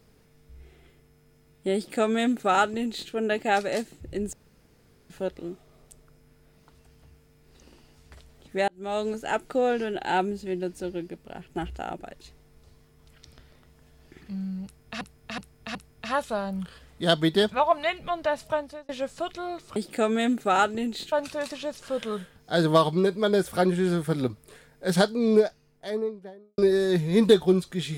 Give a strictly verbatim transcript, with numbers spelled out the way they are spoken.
Ja, ich komme im Fahrdienst von der K W F ins Viertel. Ich werde morgens abgeholt und abends wieder zurückgebracht nach der Arbeit. Hassan. Ja, bitte? Warum nennt man das französische Viertel? Ich komme im Fahrdienst. Französisches Viertel. Also warum nennt man das französische Viertel? Es hat einen, einen kleinen äh, Hintergrundgeschichte.